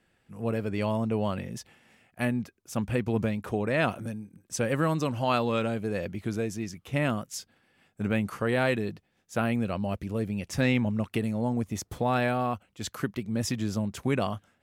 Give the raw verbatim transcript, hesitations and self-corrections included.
whatever the Islander one is. And some people are being caught out. And then so everyone's on high alert over there because there's these accounts that have been created saying that I might be leaving a team, I'm not getting along with this player, just cryptic messages on Twitter.